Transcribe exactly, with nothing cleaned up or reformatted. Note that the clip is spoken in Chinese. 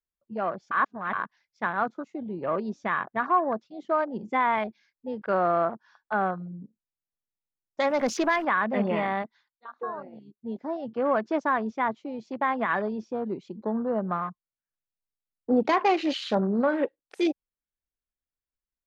有想法想要出去旅游一下。然后我听说你在那个嗯，在那个西班牙那边，然后你你可以给我介绍一下去西班牙的一些旅行攻略吗？你大概是什么季